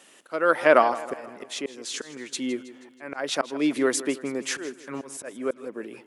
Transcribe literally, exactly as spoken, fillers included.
Cut her head off, then, if she is a stranger to you, and I shall believe you are speaking the truth and will set you at liberty.